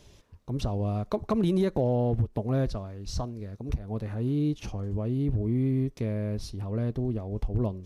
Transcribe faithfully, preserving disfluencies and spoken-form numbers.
咁就啊，今今年呢一個活動咧就係新嘅。咁其實我哋喺財委會嘅時候咧都有討論，